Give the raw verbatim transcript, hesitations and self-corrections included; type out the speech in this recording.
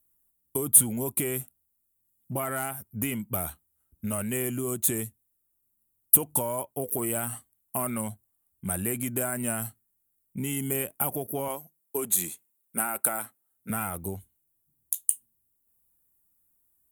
Otu nwoke gbara dimkpa nọ n'elu oche, tụkọọ ụkwụ ya ọnụ ma legide anya n'ime akwụkwọ o ji n'aka na-agụ.